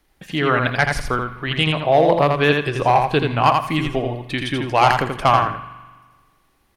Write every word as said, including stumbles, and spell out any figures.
If you are an expert, reading all of it is often not feasible due to lack of time.